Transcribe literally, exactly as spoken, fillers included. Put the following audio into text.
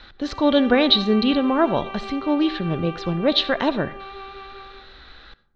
This golden branch is indeed a marvel. A single leaf from it makes one rich forever.